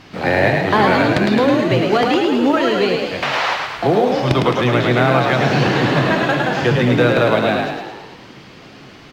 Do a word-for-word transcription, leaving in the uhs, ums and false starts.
Eh? Ah, molt bé, ho ha dit molt bé. Uf, no t'ho pots imaginar les ganes que tinc de treballar.